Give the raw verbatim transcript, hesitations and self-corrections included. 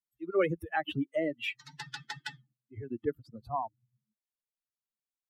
Even when I hit the actually edge, you hear the difference in the tom.